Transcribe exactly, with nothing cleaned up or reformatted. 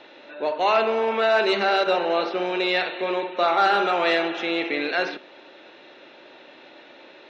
وقالوا ما لهذا الرسول يأكل الطعام ويمشي في الأسواق